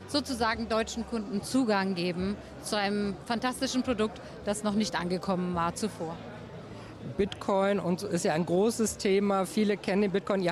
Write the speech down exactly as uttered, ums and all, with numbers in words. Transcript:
sozusagen deutschen Kunden Zugang geben zu einem fantastischen Produkt, das noch nicht angekommen war zuvor. Bitcoin und ist ja ein großes Thema. Viele kennen den Bitcoin.